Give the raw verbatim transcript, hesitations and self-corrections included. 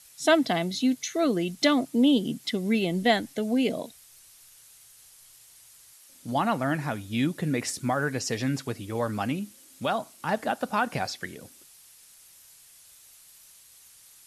Sometimes you truly don't need to reinvent the wheel. Want to learn how you can make smarter decisions with your money? Well, I've got the podcast for you.